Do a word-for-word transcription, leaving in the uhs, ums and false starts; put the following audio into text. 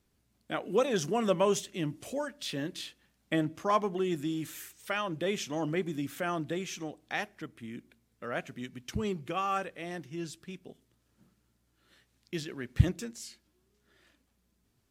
Now, what is one of the most important and probably the foundational, or maybe the foundational attribute or attribute between God and his people? Is it repentance?